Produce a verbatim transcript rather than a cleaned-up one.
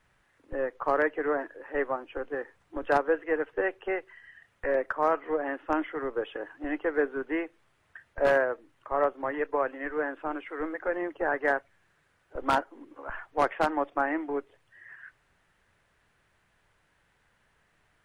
کاری که رو حیوان شده مجوز گرفته که کار رو انسان شروع بشه. یعنی که به زودی کارآزمایی بالینی رو انسان شروع میکنیم که اگر واکسن مطمئن بود